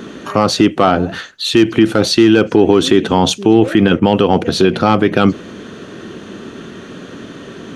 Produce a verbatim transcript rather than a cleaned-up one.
principal. C'est plus facile pour ces transports finalement de remplacer le train avec un